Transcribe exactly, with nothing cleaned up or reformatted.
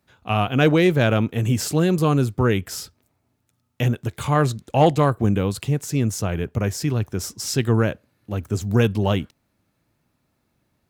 Uh, and I wave at him, and he slams on his brakes, and the car's all dark windows, can't see inside it, but I see like this cigarette, like this red light.